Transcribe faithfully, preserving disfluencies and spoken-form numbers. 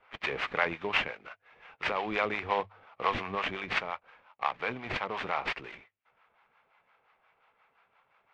ste v kraji Gošen. Zaujali ho, rozmnožili sa a veľmi sa rozrástli.